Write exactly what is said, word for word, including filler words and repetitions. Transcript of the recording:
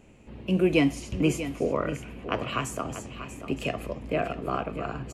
Ingredients list for other hot sauce. Be careful. There are a lot of uh,